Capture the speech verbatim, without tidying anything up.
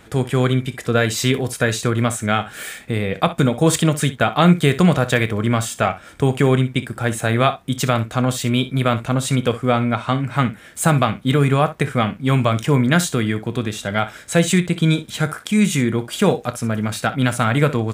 東京オリンピックと題しお伝えしておりますが、えー、アップの公式のツイッターアンケートも立ち上げておりました。東京オリンピック開催はいちばん楽しみ、にばん楽しみと不安が半々、さんばんいろいろあって不安、よんばん興味なしということでしたが、最終的にひゃくきゅうじゅうろくひょう集まりました。皆さんありがとうございます。